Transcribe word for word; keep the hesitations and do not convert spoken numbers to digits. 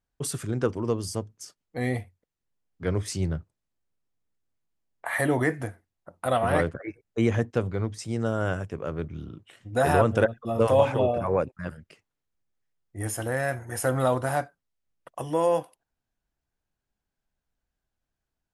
بص في اللي انت بتقوله ده بالظبط. ايه؟ جنوب سيناء. حلو جدا. انا اللي هو معاك. في اي أي حته في جنوب سيناء هتبقى بال اللي هو دهب انت رايح ولا قدام البحر طابة؟ وتروق دماغك. يا سلام يا سلام لو دهب. الله.